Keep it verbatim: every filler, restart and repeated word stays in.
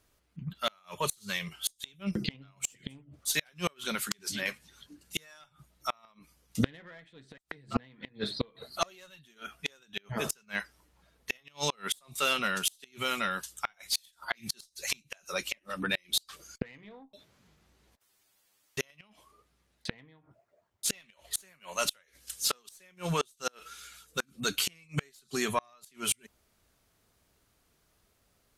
uh, what's his name? Stephen? King. No, King. See, I knew I was going to forget his yeah. name. Yeah. Um, they never actually say his name in this book. Oh, yeah, they do. Yeah, they do. Oh. It's in there. Daniel or something, or Stephen, or I, I just hate that, that I can't remember names. Samuel? Daniel? Samuel? Samuel. Samuel, that's right. So Samuel was the, the, the king, basically, of Oz. He was